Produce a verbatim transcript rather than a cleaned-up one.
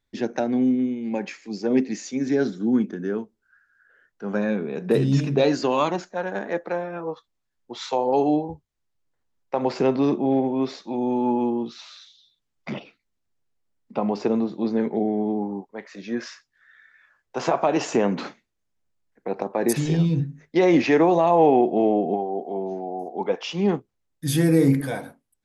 já tá numa difusão entre cinza e azul, entendeu? Então vai, é, de- diz que Sim. dez horas, cara, é para o, o sol tá mostrando os, os tá mostrando os, os ne- o, como é que se diz? Tá se aparecendo, é para tá aparecendo. Sim, E aí, gerou lá o, o, o, o o gatinho? gerei, cara.